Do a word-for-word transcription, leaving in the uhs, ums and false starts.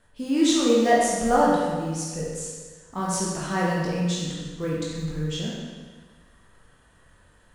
He usually lets blood for these fits, answered the Highland ancient with great composure.